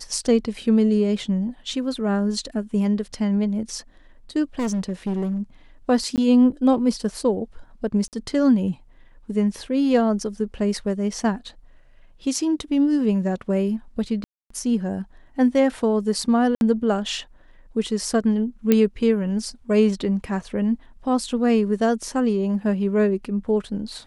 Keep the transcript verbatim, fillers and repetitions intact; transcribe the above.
state of humiliation, she was roused at the end of ten minutes to a pleasanter feeling by seeing not Mister Thorpe, but Mister Tilney, within three yards of the place where they sat. He seemed to be moving that way, but he did not see her, and therefore the smile and the blush, which his sudden reappearance raised in Catherine, passed away without sullying her heroic importance.